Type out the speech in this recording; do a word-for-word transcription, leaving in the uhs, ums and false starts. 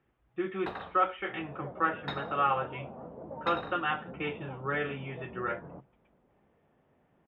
Due to its structure and compression methodology, custom applications rarely use it directly.